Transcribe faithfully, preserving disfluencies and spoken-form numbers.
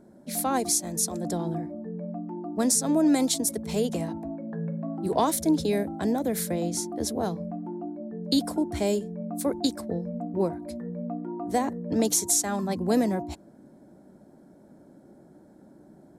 five cents on the dollar. When someone mentions the pay gap, you often hear another phrase as well. Equal pay for equal work. That makes it sound like women are paid